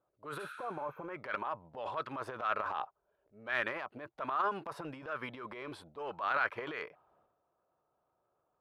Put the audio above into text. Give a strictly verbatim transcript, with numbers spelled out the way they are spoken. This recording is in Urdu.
گزشتہ موسم گرما بہت مزیدار رہا۔ میں نے اپنے تمام پسندیدہ ویڈیو گیمز دوبارہ کھیلے۔